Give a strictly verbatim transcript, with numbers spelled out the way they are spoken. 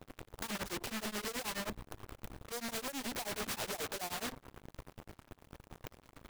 คือมาเรื่องนี้กลายเป็นข่าวใหญ่ไปแล้ว